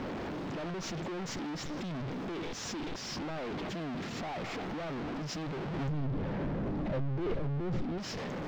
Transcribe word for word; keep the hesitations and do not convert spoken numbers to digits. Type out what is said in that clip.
Number sequence is T eight six nine three five one zero D and date of birth is